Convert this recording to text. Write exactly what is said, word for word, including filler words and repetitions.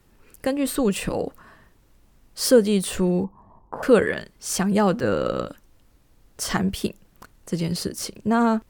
根据诉求设计出客人想要的产品这件事情。那